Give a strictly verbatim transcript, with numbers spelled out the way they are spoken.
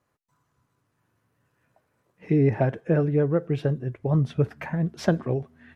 He had earlier represented Wandsworth Central